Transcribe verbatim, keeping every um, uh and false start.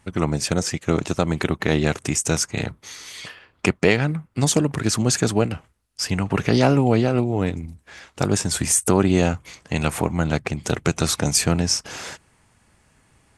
Lo que lo mencionas, sí, creo, yo también creo que hay artistas que, que pegan, no solo porque su música es buena, sino porque hay algo, hay algo en, tal vez en su historia, en la forma en la que interpreta sus canciones,